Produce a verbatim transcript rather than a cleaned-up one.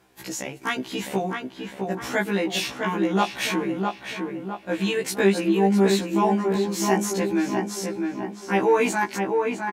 to say thank you for thank you for the privilege, the privilege and luxury, luxury of you exposing your most vulnerable, sensitive moments. I always act, I always act.